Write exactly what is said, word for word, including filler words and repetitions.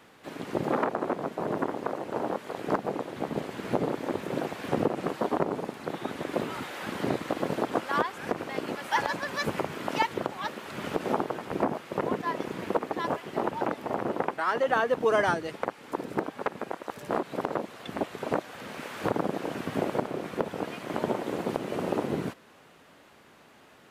डाल दे डाल दे पूरा डाल दे।